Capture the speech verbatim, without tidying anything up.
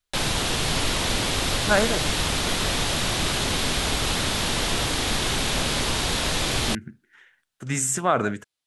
Ha, evet. Hı hı. Bu dizisi vardı bir